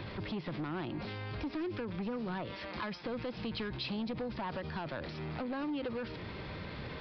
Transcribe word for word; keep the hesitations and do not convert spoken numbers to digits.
for peace of mind. Designed for real life, our sofas feature changeable fabric covers, allowing you to ref